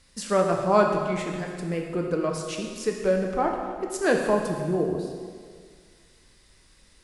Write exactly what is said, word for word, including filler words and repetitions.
"It's rather hard that you should have to make good the lost sheep," said Bonaparte. "It's no fault of yours."